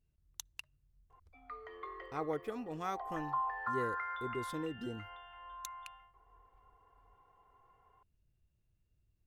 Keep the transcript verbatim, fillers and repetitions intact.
Awotwe mbɔ ho akron ye edoso ne bien.